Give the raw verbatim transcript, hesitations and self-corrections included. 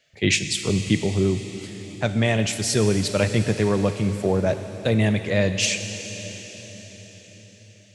applications from people who have managed facilities, but I think that they were looking for that dynamic edge